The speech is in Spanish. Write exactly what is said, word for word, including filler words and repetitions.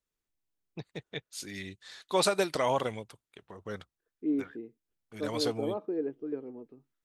Sí, cosas del trabajo remoto, que pues bueno, Sí, debe- sí. Cosas deberíamos ser del muy, trabajo y del estudio remoto.